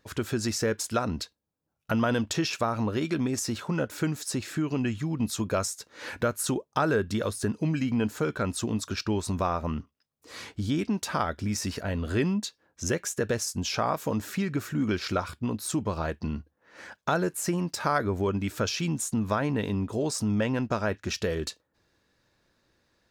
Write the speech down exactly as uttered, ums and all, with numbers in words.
kaufte für sich selbst Land. An meinem Tisch waren regelmäßig hundertfünfzig führende Juden zu Gast, dazu alle, die aus den umliegenden Völkern zu uns gestoßen waren. Jeden Tag ließ ich ein Rind, sechs der besten Schafe und viel Geflügel schlachten und zubereiten. Alle zehn Tage wurden die verschiedensten Weine in großen Mengen bereitgestellt.